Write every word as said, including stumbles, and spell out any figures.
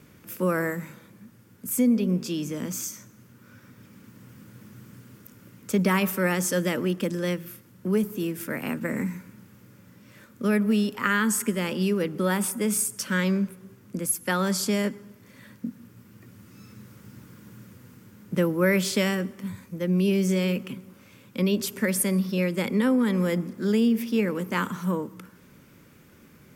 for sending Jesus to die for us so that we could live with you forever. Lord, we ask that you would bless this time, this fellowship, the worship, the music, and each person here, that no one would leave here without hope.